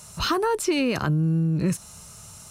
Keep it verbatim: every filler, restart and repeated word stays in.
화나지 않